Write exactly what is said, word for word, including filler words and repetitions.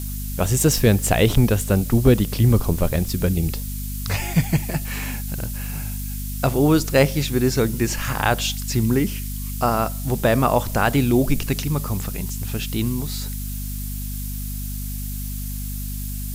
Was ist das für ein Zeichen, dass dann Dubai die Klimakonferenz übernimmt? Auf Oberösterreichisch würde ich sagen, das hatscht ziemlich. Äh, wobei man auch da die Logik der Klimakonferenzen verstehen muss.